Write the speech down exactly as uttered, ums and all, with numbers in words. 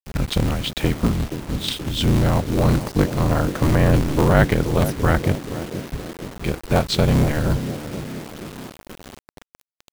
That's a nice taper. Let's zoom out one click on our command bracket, left bracket. Get that setting there.